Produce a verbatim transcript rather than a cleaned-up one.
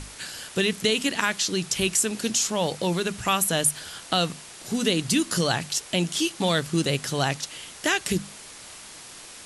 But if they could actually take some control over the process of who they do collect and keep more of who they collect, that could